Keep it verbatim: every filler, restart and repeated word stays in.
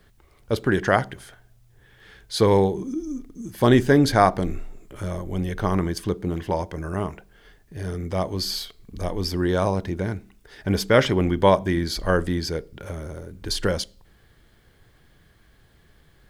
That's pretty attractive. So funny things happen uh, when the economy is flipping and flopping around. And that was that was the reality then. And especially when we bought these R Vs at uh, distressed